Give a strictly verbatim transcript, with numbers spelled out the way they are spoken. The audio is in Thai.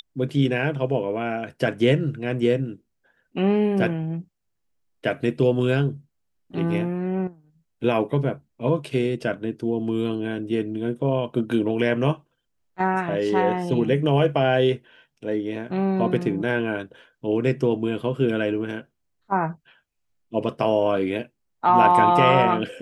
บางทีนะเขาบอกว่าจัดเย็นงานเย็นอืจัดมจัดในตัวเมืองออืย่างเงี้ยมเราก็แบบโอเคจัดในตัวเมืองงานเย็นงั้นก็กึ่งกึ่งโรงแรมเนาะอ่าใส่ใช่สูทเล็กน้อยไปอะไรอย่างเงี้ยอืพอไปถึงหน้ามงานโอ้ในตัวเมืองเขาคืออะไรรู้ไหมฮะค่ะอบตอย่างเงี้ยอ๋อลานกลางแจ้ง